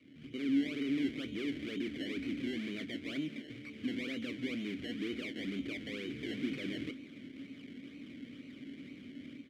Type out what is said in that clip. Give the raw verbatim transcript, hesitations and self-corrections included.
Premier Minister Joe Biden dari situ mengatakan negara bagian New South Wales akan mencapai lebih banyak